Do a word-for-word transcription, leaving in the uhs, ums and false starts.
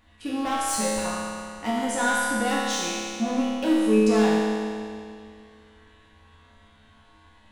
He loves her pup and has asked about you nearly every day.